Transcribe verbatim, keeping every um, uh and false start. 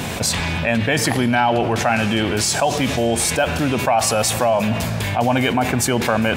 And basically now what we're trying to do is help people step through the process from, I want to get my concealed permit,